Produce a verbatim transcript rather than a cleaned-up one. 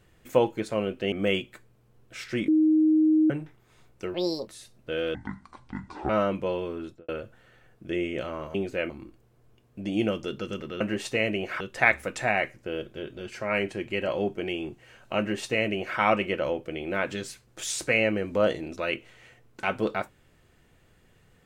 focus on the thing, make street the reads, the, the combos, the the um, things that the you know the the, the, the understanding how, the tack for tack, the, the the trying to get an opening, understanding how to get an opening, not just spamming buttons. Like I, I